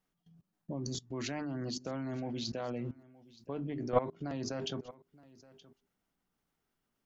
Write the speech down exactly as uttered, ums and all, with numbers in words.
Od wzburzenia niezdolny mówić dalej, podbiegł do okna i zaczął